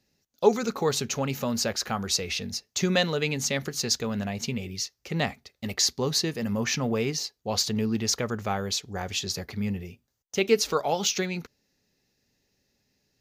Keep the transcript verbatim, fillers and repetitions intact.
Over the course of twenty phone sex conversations, two men living in San Francisco in the nineteen eighties connect in explosive and emotional ways whilst a newly discovered virus ravishes their community. Tickets for all streaming